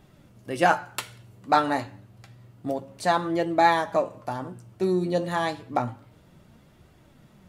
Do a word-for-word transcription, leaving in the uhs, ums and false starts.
Được chưa? Bằng này. một trăm nhân ba cộng tám mươi tư nhân hai bằng